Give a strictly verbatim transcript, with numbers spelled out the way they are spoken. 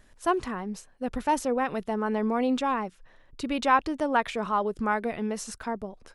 Sometimes, the professor went with them on their morning drive, to be dropped at the lecture hall with Margaret and Missus Carbolt.